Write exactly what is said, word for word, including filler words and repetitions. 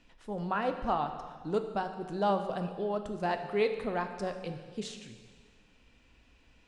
For my part, look back with love and awe to that great character in history.